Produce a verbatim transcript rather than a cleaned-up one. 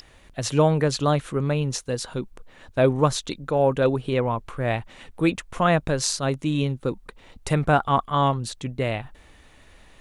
As long as life remains there's hope. Thou rustic God, O hear our prayer. Great Priapus, I thee invoke, temper our arms to dare.